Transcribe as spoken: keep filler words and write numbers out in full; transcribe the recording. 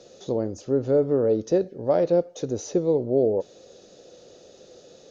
influence reverberated right up to the Civil War.